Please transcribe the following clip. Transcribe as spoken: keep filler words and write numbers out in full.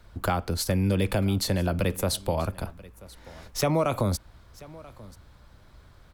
bucato, stendendo le camicie nella brezza sporca. Siamo ora con